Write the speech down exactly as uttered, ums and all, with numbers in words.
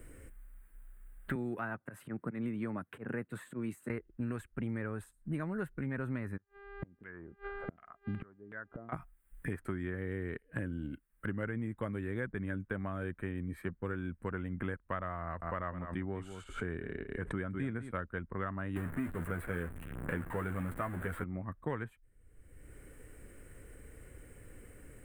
tu adaptación con el idioma, ¿qué retos tuviste los primeros, digamos los primeros meses? Increíble. Yo llegué acá, estudié el primero cuando llegué tenía el tema de que inicié por el por el inglés para, para motivos eh, estudiantiles, o sea que el programa I J P que ofrece el college donde estamos, que es el Mohawk College.